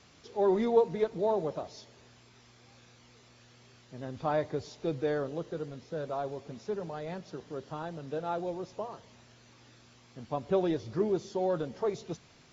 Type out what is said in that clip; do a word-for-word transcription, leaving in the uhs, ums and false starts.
or you will be at war with us. And Antiochus stood there and looked at him and said, I will consider my answer for a time, and then I will respond. And Pompilius drew his sword and traced the